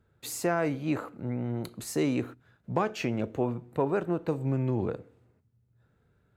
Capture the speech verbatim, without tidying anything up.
Вся їх, все їх бачення повернуто в минуле.